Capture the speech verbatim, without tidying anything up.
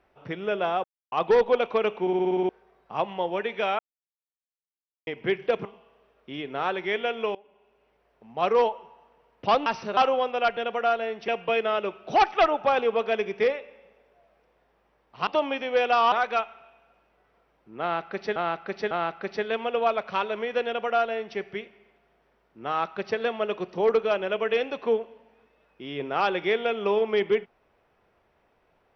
పిల్లల అగోగుల కొరకు అమ్మ ఒడిగా బిడ్డ ఈ నాలుగేళ్లలో మరో ఆరు వందల నిలబడాలని డెబ్బై నాలుగు కోట్ల రూపాయలు ఇవ్వగలిగితే పంతొమ్మిది వేల నా అక్క చెల్లె అక్క చెల్లె అక్క చెల్లెమ్మలు వాళ్ళ కాళ్ళ మీద నిలబడాలని చెప్పి నా అక్క చెల్లెమ్మలకు తోడుగా నిలబడేందుకు ఈ నాలుగేళ్లలో మీ బిడ్డ